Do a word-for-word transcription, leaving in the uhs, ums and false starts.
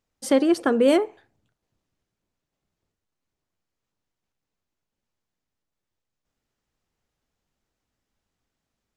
¿Series también?